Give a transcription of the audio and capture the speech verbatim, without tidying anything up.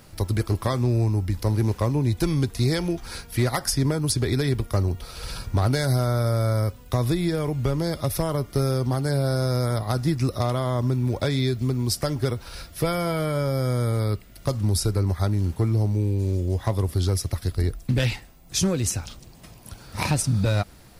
بتطبيق القانون وبتنظيم القانون يتم اتهامه في عكس ما نسب إليه بالقانون. معناها قضية ربما أثارت معناها عديد الآراء من مؤيد من مستنكر، ف قدموا السادة المحامين كلهم وحضروا في الجلسة التحقيقية. باهي، شنو اللي صار؟ حسب